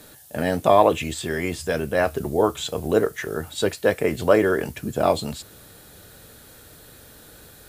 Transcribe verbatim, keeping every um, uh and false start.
an anthology series that adapted works of literature six decades later in two thousand.